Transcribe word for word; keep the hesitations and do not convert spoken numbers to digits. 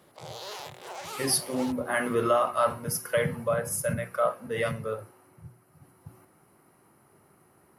His tomb and villa are described by Seneca the Younger.